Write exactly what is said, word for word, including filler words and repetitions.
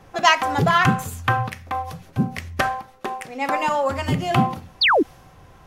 Back to my box. We never know what we're gonna do.